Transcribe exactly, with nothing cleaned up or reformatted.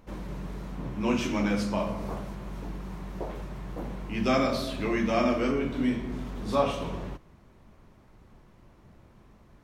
noćima ne spava. I danas, i ovih dana, verujte mi, zašto?